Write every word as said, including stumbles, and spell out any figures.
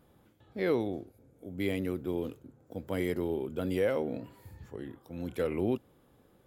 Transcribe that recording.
Eu, o biênio do companheiro Daniel foi com muita luta.